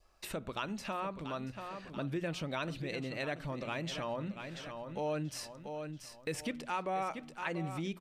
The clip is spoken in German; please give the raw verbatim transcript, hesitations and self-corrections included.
verbrannt habe. Man, man will dann schon gar nicht mehr in den Ad-Account reinschauen. Und, und es gibt aber einen Weg,